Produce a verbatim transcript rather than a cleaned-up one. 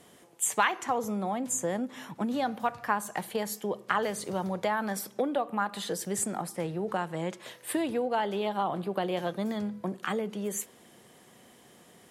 zweitausendneunzehn und hier im Podcast erfährst du alles über modernes, undogmatisches Wissen aus der Yoga-Welt für Yogalehrer und Yogalehrerinnen und alle, die es